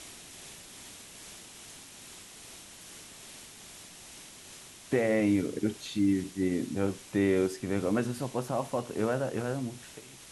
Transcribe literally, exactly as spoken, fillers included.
Tenho, eu tive. Meu Deus, que vergonha. Mas eu só postava foto. Eu era, eu era muito feio.